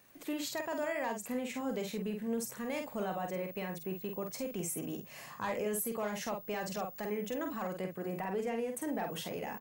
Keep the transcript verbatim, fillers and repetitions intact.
ত্রিশ টাকা দরে রাজধানী সহ দেশের বিভিন্ন স্থানে খোলা বাজারে পেঁয়াজ বিক্রি করছে টিসিবি। আর এলসি করা সব পেঁয়াজ রপ্তানির জন্য ভারতের প্রতি দাবি জানিয়েছেন ব্যবসায়ীরা।